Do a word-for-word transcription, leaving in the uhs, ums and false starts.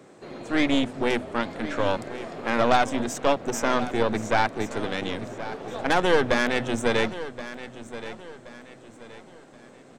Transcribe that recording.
three D wavefront control, and it allows you to sculpt the sound field exactly to the venue. Another advantage is that it